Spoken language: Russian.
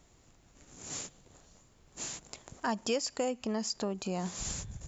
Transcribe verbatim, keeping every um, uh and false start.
одесская киностудия